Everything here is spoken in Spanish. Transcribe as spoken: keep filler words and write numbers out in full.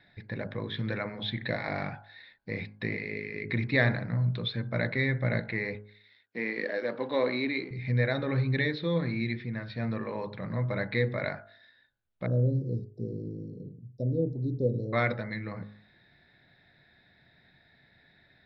este, la producción de la música este, cristiana, ¿no? Entonces, ¿para qué? Para que eh, de a poco ir generando los ingresos e ir financiando lo otro, ¿no? ¿Para qué? Para, para este, también un poquito elevar también los